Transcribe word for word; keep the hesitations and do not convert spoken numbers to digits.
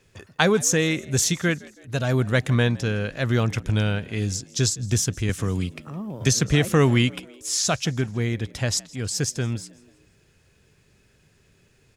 I would say the secret that I would recommend to every entrepreneur is just disappear for a week. Oh, disappear like for a week. It's such a good way to test your systems,